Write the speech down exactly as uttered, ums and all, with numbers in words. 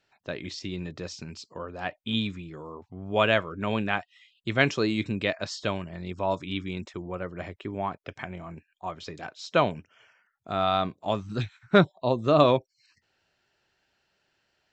that you see in the distance, or that Eevee or whatever, knowing that eventually you can get a stone and evolve Eevee into whatever the heck you want, depending on, obviously, that stone. Um, although, although